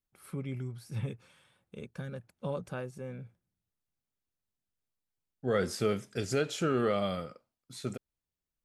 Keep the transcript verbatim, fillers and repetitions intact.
Fruity Loops, it kind of all ties in. Right. So if, is that your uh so